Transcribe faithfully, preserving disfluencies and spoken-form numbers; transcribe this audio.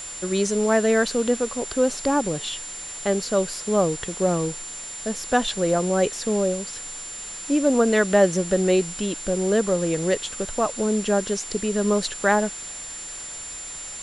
the reason why they are so difficult to establish, and so slow to grow, especially on light soils, even when their beds have been made deep and liberally enriched with what one judges to be the most gratif-